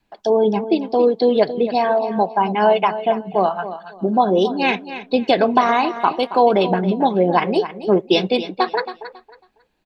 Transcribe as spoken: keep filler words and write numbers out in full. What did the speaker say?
Tôi nhắn tin tôi tôi dẫn đi theo một vài nơi đặc trưng của bún bò Huế nha. Trên chợ Đông Ba ấy có cái cô để bằng bún bò Huế gắn ấy, nổi tiếng trên TikTok lắm.